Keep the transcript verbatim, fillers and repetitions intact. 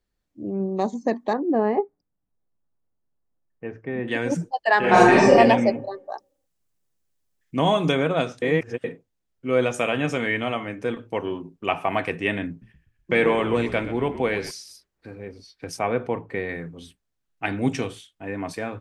Mm, Vas acertando, ¿eh? Es que ya Es ves, una ya trampa, ves me que gustan hacer tienen... trampa. No, de verdad, sé, sé. Lo de las arañas se me vino a la mente por la fama que tienen. Pero lo del canguro, pues, se, se sabe porque pues, hay muchos, hay demasiados.